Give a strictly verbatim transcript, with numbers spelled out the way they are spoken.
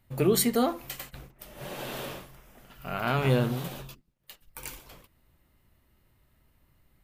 Cruz y todo. Ah, mira.